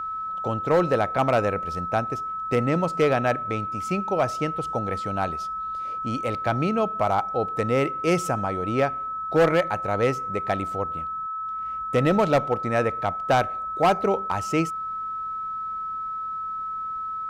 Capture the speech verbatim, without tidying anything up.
control de la Cámara de Representantes, tenemos que ganar veinticinco asientos congresionales. Y el camino para obtener esa mayoría corre a través de California. Tenemos la oportunidad de captar cuatro a seis